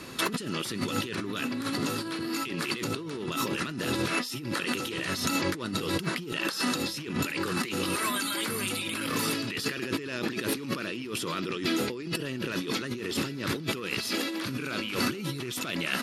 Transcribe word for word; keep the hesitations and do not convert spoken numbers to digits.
Escúchanos en cualquier lugar. En directo o bajo demanda. Siempre que quieras. Cuando tú quieras. Siempre contigo. Descárgate la aplicación para iOS o Android o entra en radio player españa punto es. Radio Player España.